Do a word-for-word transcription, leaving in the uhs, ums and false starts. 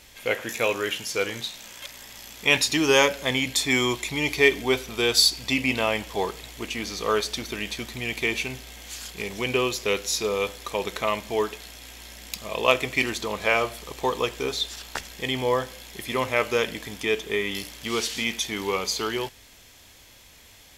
factory calibration settings. And to do that, I need to communicate with this D B nine port, which uses R S two thirty-two communication. In Windows, that's uh, called a COM port. Uh, a lot of computers don't have a port like this anymore. If you don't have that, you can get a U S B to uh, serial.